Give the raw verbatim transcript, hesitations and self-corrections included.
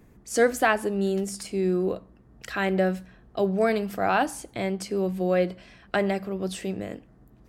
serves as a means to kind of a warning for us and to avoid inequitable treatment.